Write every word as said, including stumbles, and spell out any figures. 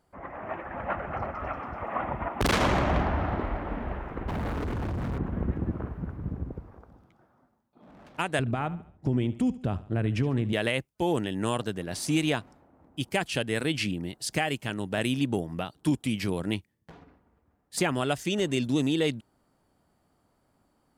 Ad al-Bab, come in tutta la regione di Aleppo, nel nord della Siria, i caccia del regime scaricano barili bomba tutti i giorni. Siamo alla fine del duemila.